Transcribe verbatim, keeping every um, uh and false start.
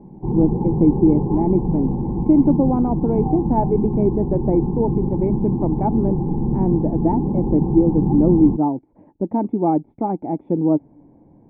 with S A P S management. ten one one operators have indicated that they've sought intervention from government and that effort yielded no results. The countrywide strike action was